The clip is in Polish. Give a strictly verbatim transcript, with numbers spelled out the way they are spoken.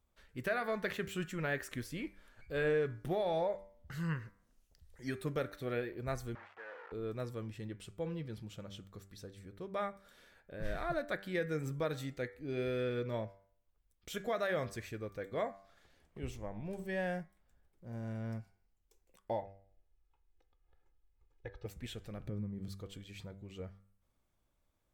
I teraz wątek się przerzucił na X Q C, bo youtuber, który nazwy, nazwa mi się nie przypomni, więc muszę na szybko wpisać w YouTube'a, ale taki jeden z bardziej tak, no, przykładających się do tego, już wam mówię, o, jak to wpiszę, to na pewno mi wyskoczy gdzieś na górze.